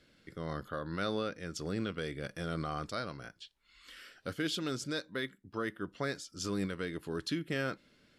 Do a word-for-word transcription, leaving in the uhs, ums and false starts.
taking on Carmella and Zelina Vega in a non-title match. A Fisherman's Net Breaker plants Zelina Vega for a two count.